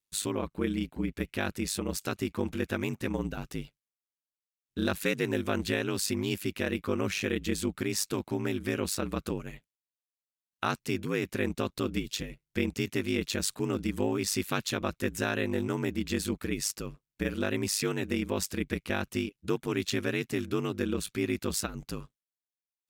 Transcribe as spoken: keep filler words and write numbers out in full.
solo a quelli i cui peccati sono stati completamente mondati. La fede nel Vangelo significa riconoscere Gesù Cristo come il vero Salvatore. Atti due e trentotto dice: «Pentitevi e ciascuno di voi si faccia battezzare nel nome di Gesù Cristo, per la remissione dei vostri peccati, dopo riceverete il dono dello Spirito Santo».